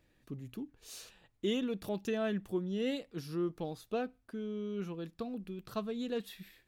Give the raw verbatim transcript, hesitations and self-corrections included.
Pas du tout. Et le trente et un et le premier, je pense pas que j'aurai le temps de travailler là-dessus.